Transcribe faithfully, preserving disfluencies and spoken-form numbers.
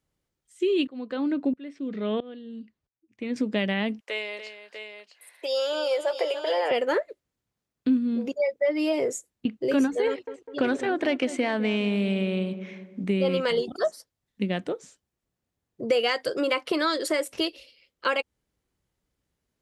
Sí, como cada uno cumple su rol, tiene su carácter. Sí, esa película, la verdad, Ujú. diez de diez. ¿Y Le hicieron conoces muy conoces bien. otra que sea de ¿De de cómo animalitos? de gatos? De gatos. Mira que no, o sea, es que ahora